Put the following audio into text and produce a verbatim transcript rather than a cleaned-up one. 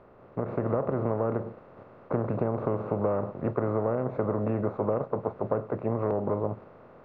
Мы всегда признавали компетенцию суда и призываем все другие государства поступать таким же образом.